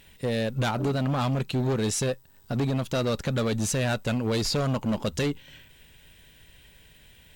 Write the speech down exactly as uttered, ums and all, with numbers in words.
dhacdadan ma markii ugu horeysay adiga naftaada aad ka dhawaajisay haatan way soo noqnoqotay